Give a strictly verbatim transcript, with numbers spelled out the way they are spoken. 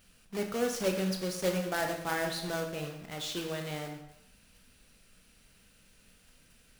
Nicholas Higgins was sitting by the fire smoking as she went in.